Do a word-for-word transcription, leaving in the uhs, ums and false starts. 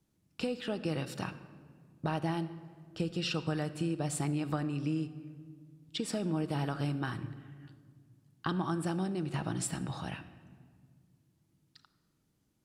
کیک را گرفتم. بعداً کیک شکلاتی، بستنی وانیلی، چیزهای مورد علاقه من. اما آن زمان نمی توانستم بخورم.